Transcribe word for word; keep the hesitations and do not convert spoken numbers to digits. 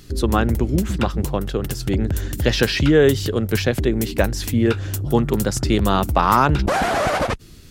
zu meinem Beruf machen konnte. Und deswegen recherchiere ich und beschäftige mich ganz viel rund um das Thema Bahn.